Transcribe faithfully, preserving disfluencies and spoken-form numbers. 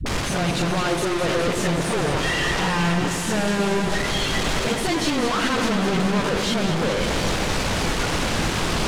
Starting to rise all the way up to four. And so essentially what happened with Robert Chambers